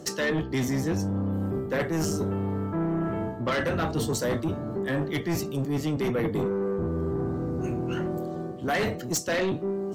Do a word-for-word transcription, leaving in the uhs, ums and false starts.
lifestyle diseases that is burden of the society, and it is increasing day by day. Lifestyle